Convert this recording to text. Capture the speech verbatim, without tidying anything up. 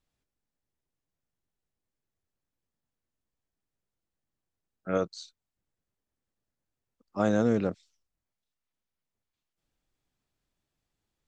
Evet. Aynen öyle.